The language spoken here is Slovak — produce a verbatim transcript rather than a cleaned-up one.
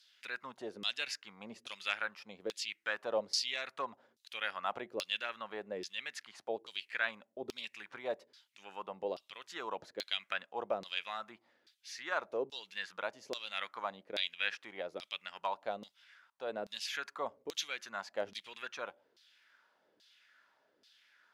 Stretnutie s maďarským ministrom zahraničných vecí Péterom Szijjártom, ktorého napríklad nedávno v jednej z nemeckých spolkových krajín odmietli prijať, dôvodom bola protieurópska kampaň Orbánovej vlády. Szijjárto bol dnes v Bratislave na rokovaní krajín vé štyri a Západného Balkánu. To je na dnes všetko. Počúvajte nás každý podvečer.